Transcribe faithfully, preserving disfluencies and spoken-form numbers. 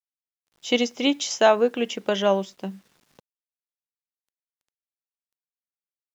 через три часа выключи пожалуйста